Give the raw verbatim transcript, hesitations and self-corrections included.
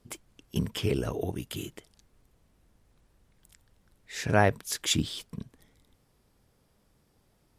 in Keller obi geht. Schreibt's Geschichten.